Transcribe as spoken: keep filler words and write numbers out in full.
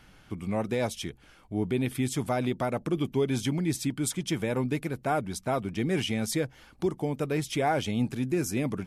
do Nordeste. O benefício vale para produtores de municípios que tiveram decretado estado de emergência por conta da estiagem entre dezembro